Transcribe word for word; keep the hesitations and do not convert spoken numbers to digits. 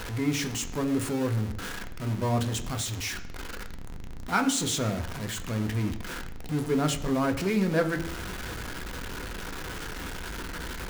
Grecian sprung before him and barred his passage. "Answer, sir," exclaimed he. "You've been asked politely, and every